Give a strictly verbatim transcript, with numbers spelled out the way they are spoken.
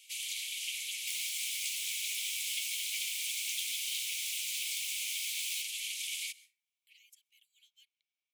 ใครจะไปรู้แล้วว่า